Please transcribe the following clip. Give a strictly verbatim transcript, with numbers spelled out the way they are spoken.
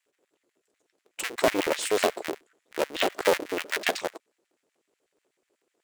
tout comme le Suzaku, le Byakugan peut être